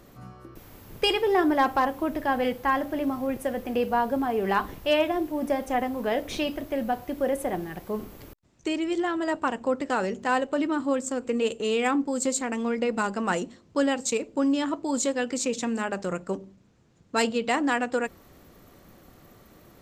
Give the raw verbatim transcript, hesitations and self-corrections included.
തിരുവില്ലാമല പറക്കോട്ടുകാവിൽ താലപ്പൊലി മഹോത്സവത്തിന്റെ ഭാഗമായുള്ള ഏഴാം പൂജ ചടങ്ങുകൾ ക്ഷേത്രത്തിൽ ഭക്തിപുരസരം നടക്കും. തിരുവില്ലാമല പറക്കോട്ടുകാവിൽ താലപ്പൊലി മഹോത്സവത്തിന്റെ ഏഴാം പൂജ ചടങ്ങുകളുടെ ഭാഗമായി പുലർച്ചെ പുണ്യാഹ പൂജകൾക്ക് ശേഷം നട തുറക്കും. വൈകിട്ട് നട തുറ